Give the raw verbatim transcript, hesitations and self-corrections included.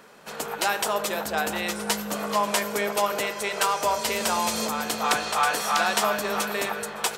Light up your chalice, come make we burn it in a bucket of pan, pan, pan, pan. Light up your flame.